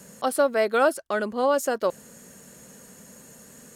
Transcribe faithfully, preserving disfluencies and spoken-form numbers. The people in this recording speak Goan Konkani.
असो वेगळोच अणभव आसा तो.